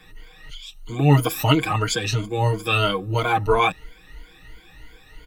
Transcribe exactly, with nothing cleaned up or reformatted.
more of the fun conversations, more of the what I brought